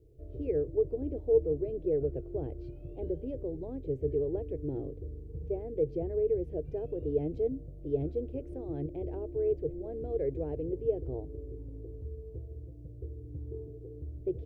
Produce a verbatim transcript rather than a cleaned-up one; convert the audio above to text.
Here, we're going to hold the ring gear with a clutch, and the vehicle launches into electric mode. Then the generator is hooked up with the engine, the engine kicks on and operates with one motor driving the vehicle.